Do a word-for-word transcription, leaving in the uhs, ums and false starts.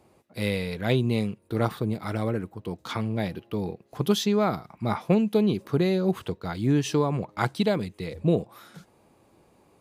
えー、来年ドラフトに現れることを考えると、今年はまあ本当にプレーオフとか優勝はもう諦めて、もう